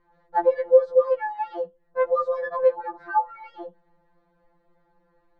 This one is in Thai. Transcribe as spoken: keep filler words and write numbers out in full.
แต่พี่เป็นผู้ช่วยไงเป็นผู้ช่วยก็ต้องเป็นคนของเขาไง